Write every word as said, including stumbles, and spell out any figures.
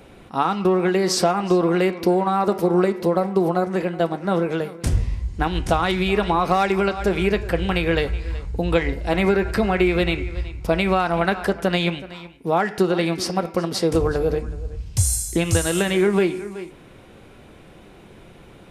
ஆன்றோர்களே சான்றோர்களே, தோணாத பொருளை தொடர்ந்து உணர்ந்து கண்ட மன்னவர்களே, நம் தாய் வீர மாகாளி வளர்த்த வீர கண்மணிகளே, உங்கள் அனைவருக்கும் அடியவனின் பணிவான வணக்கத்தினையும் வாழ்த்துதலையும் சமர்ப்பணம் செய்து கொள்கிறேன். இந்த நல்ல நிகழ்வை